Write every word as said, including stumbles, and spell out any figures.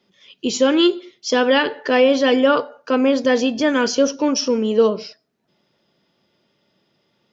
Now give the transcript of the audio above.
I Sony sabrà què és allò que més desitgen els seus consumidors.